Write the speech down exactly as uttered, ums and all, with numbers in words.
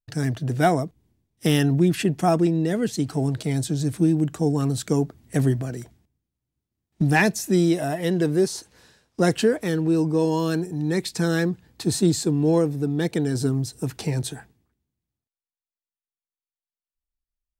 time to develop. And we should probably never see colon cancers if we would colonoscope everybody. That's the uh, end of this lecture, and we'll go on next time to see some more of the mechanisms of cancer.